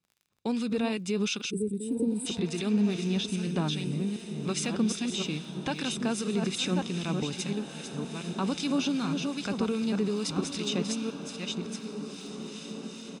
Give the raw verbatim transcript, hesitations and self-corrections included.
Он выбирает девушек с определенными внешними данными. Во всяком случае, так рассказывали девчонки на работе. А вот его жена, которую мне довелось повстречать,